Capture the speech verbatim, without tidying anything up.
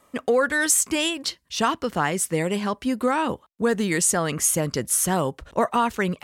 Order stage? Shopify's there to help you grow. Whether you're selling scented soap or offering